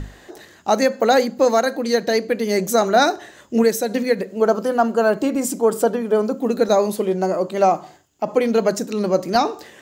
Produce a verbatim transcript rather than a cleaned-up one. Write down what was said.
அதே போல் இப்போ வரக்கூடிய டைப்ரைட்டிங் எக்ஸாமில் உங்களுடைய சர்டிஃபிகேட் உங்களோட பற்றி நமக்கு டிடிசி கோட் சர்டிஃபிகேட் வந்து கொடுக்குறதாகவும் சொல்லியிருந்தாங்க. ஓகேங்களா? அப்படின்ற பட்சத்தில் வந்து பார்த்திங்கன்னா